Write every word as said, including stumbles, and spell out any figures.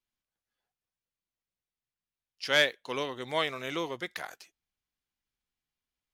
cioè coloro che muoiono nei loro peccati,